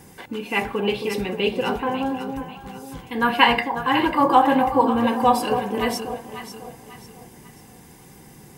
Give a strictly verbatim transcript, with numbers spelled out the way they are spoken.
Nu ga ik gewoon lichtjes mijn beker afhalen. En dan ga ik eigenlijk ook altijd nog gewoon met mijn kwast over de rest.